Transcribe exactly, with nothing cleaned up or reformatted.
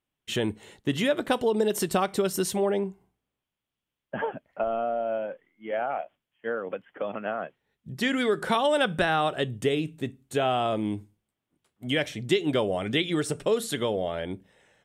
Did you have a couple of minutes to talk to us this morning? Uh, yeah, sure. What's going on? Dude, we were calling about a date that um, you actually didn't go on, a date you were supposed to go on.